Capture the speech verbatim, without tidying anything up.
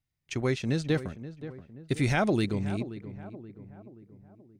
Situation is different. If you have a legal need,